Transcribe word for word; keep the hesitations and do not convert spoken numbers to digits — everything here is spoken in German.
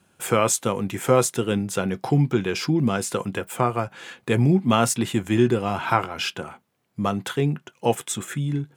Förster und die Försterin, seine Kumpel, der Schulmeister und der Pfarrer, der mutmaßliche Wilderer Harraschter. Man trinkt oft zu viel,